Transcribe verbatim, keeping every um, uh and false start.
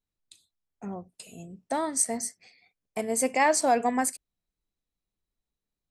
Ok, entonces, en ese caso, algo más